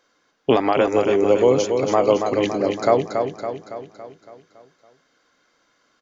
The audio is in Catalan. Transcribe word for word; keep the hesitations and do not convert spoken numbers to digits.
La Mare de Déu d'agost amaga el conill del cau.